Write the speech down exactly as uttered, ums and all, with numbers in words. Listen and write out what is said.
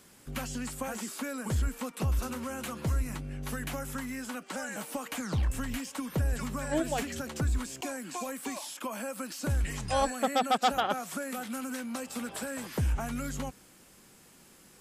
Flashing his face, how's he feeling? We shoot four times, hundred rounds, I'm bringing. Free bro, three years in a pen. And fuck him, three years still dead. We ran oh my six like Drizzy with skanks. Wifey, she's got heaven sent. I don't hear no chat about V. Like none of them mates on the team. And lose one.